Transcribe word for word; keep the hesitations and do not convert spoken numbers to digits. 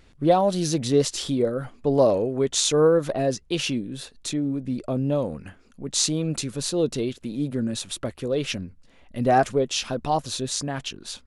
Realities exist here below which serve as issues to the unknown, which seem to facilitate the eagerness of speculation, and at which hypothesis snatches.